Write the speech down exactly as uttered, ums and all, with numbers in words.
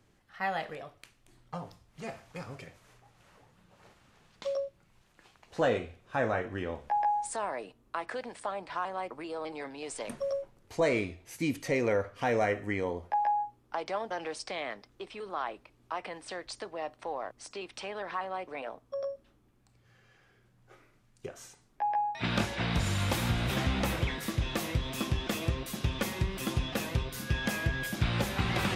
Highlight reel. Oh, yeah, yeah, okay. Play highlight reel. Sorry, I couldn't find highlight reel in your music. Play Steve Taylor highlight reel. I don't understand. If you like, I can search the web for Steve Taylor highlight reel. Yes.